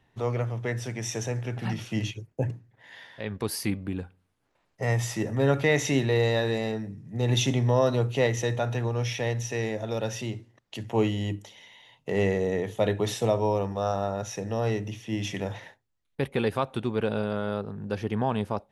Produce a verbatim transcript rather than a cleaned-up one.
Fotografo penso che sia sempre più difficile. È impossibile. Eh sì, a meno che sì, le- le- nelle cerimonie, ok, se hai tante conoscenze, allora sì, che puoi eh, fare questo lavoro, ma se no è difficile. Perché l'hai fatto tu per, eh, da cerimonia? Hai fatto?